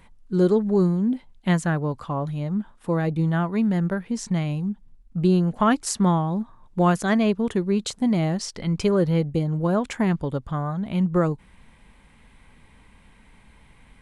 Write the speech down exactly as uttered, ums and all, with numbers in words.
Little Wound, as I will call him, for I do not remember his name, being quite small, was unable to reach the nest until it had been well trampled upon and broken.